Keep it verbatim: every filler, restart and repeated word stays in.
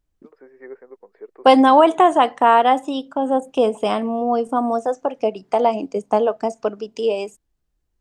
No sé si sigue haciendo conciertos. Pues no ha vuelto a sacar así cosas que sean muy famosas porque ahorita la gente está loca es por B T S.